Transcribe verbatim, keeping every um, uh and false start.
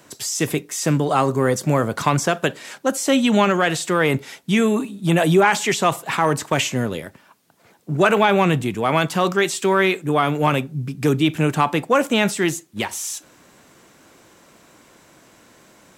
specific symbol allegory. It's more of a concept. But let's say you want to write a story and you, you know, you asked yourself Howard's question earlier. What do I want to do? Do I want to tell a great story? Do I want to be, go deep into a topic? What if the answer is yes?